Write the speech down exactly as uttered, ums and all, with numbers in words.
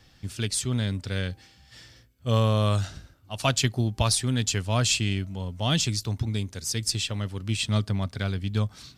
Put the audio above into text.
inflexiune între uh, a face cu pasiune ceva și uh, bani și există un punct de intersecție și am mai vorbit și în alte materiale video.